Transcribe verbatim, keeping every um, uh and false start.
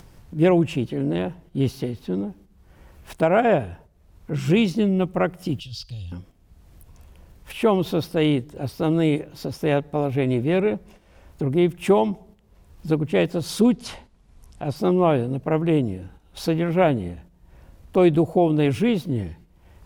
вероучительная, естественно. Вторая – жизненно-практическая. В чем состоит, основные состоят положения веры, другие в чем заключается суть, основное направление, содержание той духовной жизни,